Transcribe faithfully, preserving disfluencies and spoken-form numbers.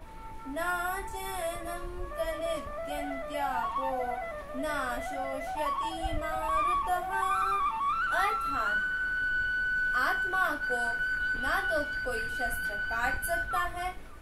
नाचनं कलिद्यन्त्यापो नाशोष्यति मारुतः। अर्थात आत्मा को ना तो कोई शस्त्र काट सकता है